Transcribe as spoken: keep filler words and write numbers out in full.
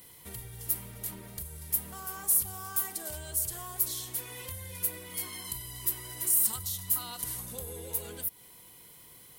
A spider's touch, such a chord.